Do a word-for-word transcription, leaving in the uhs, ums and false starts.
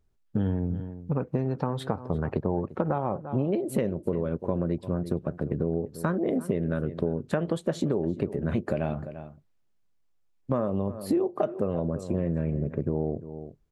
うん。だから全然楽しかったんだけど、ただ、にねん生の頃は横浜で一番強かったけど、さんねん生になると、ちゃんとした指導を受けてないから、まあ、あの、強かったのは間違いないんだけど、